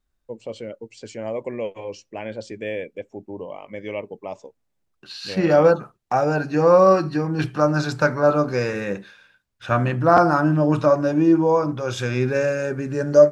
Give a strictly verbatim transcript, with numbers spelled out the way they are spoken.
obsesio- obsesionado con los planes así de, de futuro, a medio largo plazo. Sí, a ver, De- a ver, yo, yo mis planes está claro que, o sea, mi plan, a mí me gusta donde vivo, entonces seguiré viviendo